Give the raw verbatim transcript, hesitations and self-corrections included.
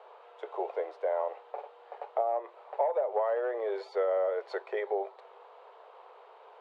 to cool things down. Um, all that wiring is, uh, it's a cable